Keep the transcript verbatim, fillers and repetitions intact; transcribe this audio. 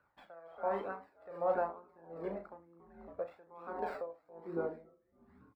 طرفهایی است که ما در آن زندگی میکنیم و شباهت صاف‌آبی داریم.